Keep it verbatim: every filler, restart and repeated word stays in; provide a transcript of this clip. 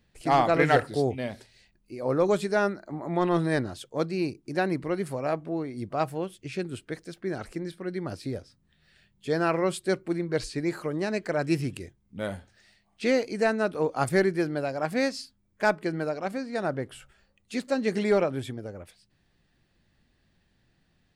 Α, πριν άρχισε, ναι. Ο λόγος ήταν μόνο ένας. Ότι ήταν η πρώτη φορά που η Πάφος είχε τους παίχτες πριν αρχή της προετοιμασίας. Και ένα ρόστερ που την περσινή χρονιά κρατήθηκε. Ναι. Και ήταν να αφαίρει τις μεταγραφές, κάποιες μεταγραφές για να παίξουν. Και ήρθαν και γλύωρα τους οι μεταγραφές.